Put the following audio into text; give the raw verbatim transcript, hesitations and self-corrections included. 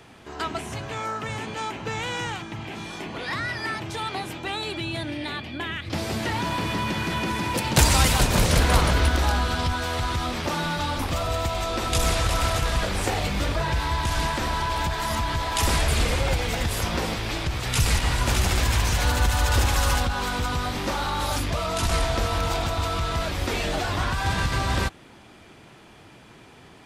I'm a singer in a band. Well, I like drummers, baby, and not my